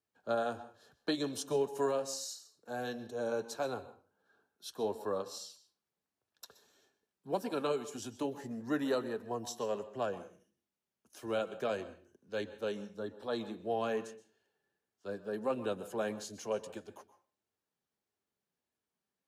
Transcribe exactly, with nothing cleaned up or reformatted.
Uh, Bingham scored for us, and uh, Tanner scored for us. One thing I noticed was that Dorking really only had one style of play throughout the game. They they they played it wide. They they run down the flanks and tried to get the